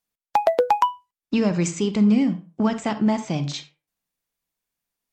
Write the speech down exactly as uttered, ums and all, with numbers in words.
You have received a new WhatsApp message.